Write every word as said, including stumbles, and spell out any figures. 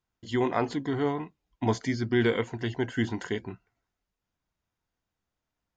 Religion anzugehören, muss diese Bilder öffentlich mit Füßen treten.